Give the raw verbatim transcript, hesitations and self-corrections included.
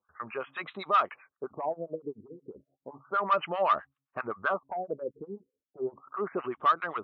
from just sixty bucks. It's all limited edition and so much more. And the best part about this, we exclusively partner with